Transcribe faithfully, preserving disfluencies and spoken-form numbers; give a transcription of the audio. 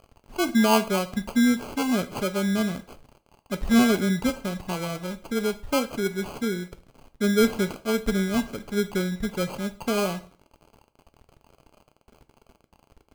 His nausea continued silent several minutes, apparently indifferent, however, to the reports he had received in Lucy's opening effort to regain possession of Cora.